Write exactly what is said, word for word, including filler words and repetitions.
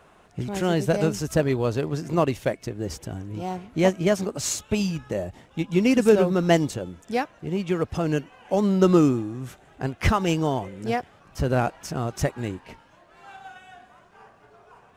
He tries, tries that. That's the Temi was. It was. It's not effective this time. He, yeah. He, has, he hasn't got the speed there. You, you need a bit Slow. of momentum. Yep. You need your opponent on the move and coming on yep. to that uh, technique.